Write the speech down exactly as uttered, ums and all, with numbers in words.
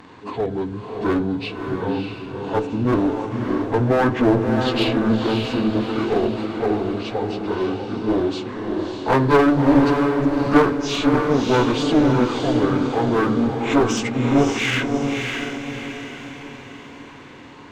common things um, have to know. And my job was to go through look it up how many times a day it was. And they would get to the point where they saw me coming and they would just rush